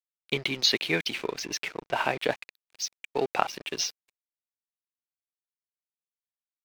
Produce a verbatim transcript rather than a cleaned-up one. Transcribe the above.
Indian security forces killed the hijackers, all passengers.